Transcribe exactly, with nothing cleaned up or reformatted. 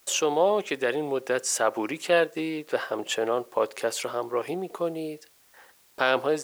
شما که در این مدت صبوری کردید و همچنان پادکست رو همراهی میکنید، پیام‌های